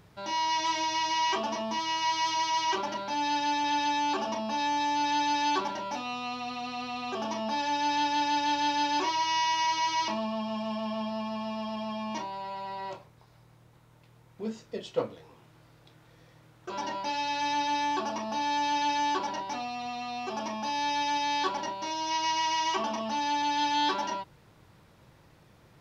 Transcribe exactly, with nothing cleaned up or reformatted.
with edge doubling.